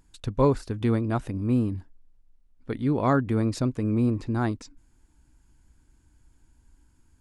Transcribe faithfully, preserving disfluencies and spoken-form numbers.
to boast of doing nothing mean, but you are doing something mean tonight.